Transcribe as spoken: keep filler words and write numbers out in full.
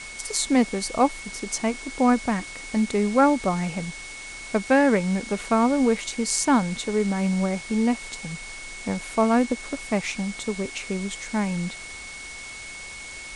Mister Smithers offered to take the boy back and do well by him, averring that the father wished his son to remain where he left him and follow the profession to which he was trained.